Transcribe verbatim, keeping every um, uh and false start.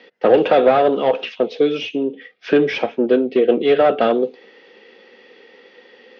Darunter waren auch die französischen Filmschaffenden, deren Ära damit